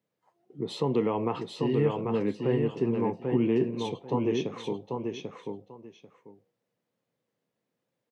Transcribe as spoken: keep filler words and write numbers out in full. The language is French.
Le sang de leur martyr n'avait pas inutilement coulé sur tant d'échafauds.